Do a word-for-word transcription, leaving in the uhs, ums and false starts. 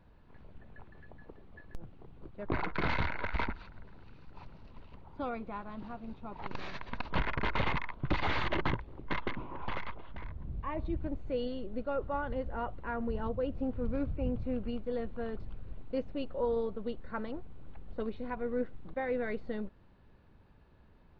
Sorry, Dad, I'm having trouble there. As you can see, the goat barn is up and we are waiting for roofing to be delivered this week or the week coming. So we should have a roof very, very soon.